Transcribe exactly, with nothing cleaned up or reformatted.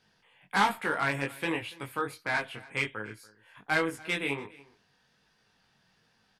After I had finished the first batch of papers, I was getting